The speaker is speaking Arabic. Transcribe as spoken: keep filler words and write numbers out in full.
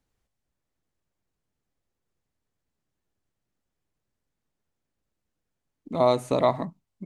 اه الصراحة